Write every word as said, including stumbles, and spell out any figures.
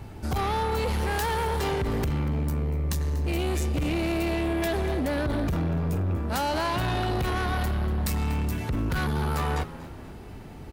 All we have is here and now. All our